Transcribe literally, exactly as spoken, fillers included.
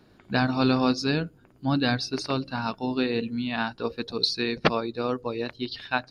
در حال حاضر ما در سه سال تحقق علمی اهداف توسعه پایدار باید یک خط